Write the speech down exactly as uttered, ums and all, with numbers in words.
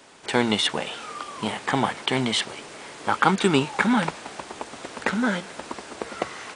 Turn this way. Yeah, come on, turn this way. Now come to me. Come on. Come on.